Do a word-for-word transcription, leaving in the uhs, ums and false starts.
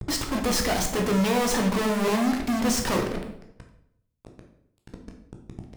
would discuss that the nails had grown long and discolored.